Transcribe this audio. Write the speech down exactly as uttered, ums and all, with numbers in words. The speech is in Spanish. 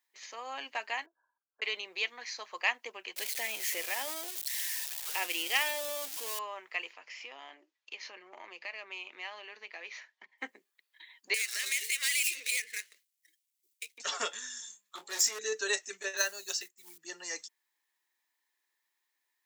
sol, bacán, pero en invierno es sofocante porque tú estás encerrado, abrigado, con calefacción, y eso no, me carga, me, me da dolor de cabeza. De verdad me hace mal el invierno. Comprensible, tú eres team verano, yo soy team invierno y aquí